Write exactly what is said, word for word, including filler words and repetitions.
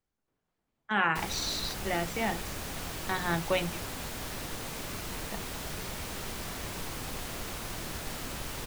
Ah, gracias. Ajá, cuente.